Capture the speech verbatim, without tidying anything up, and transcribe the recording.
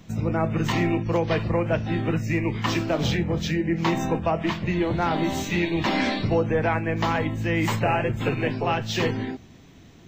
Na brzinu, probaj prodati brzinu, čitav život živim nisko pa bih bio na visinu, poderane majice i stare crne hlače.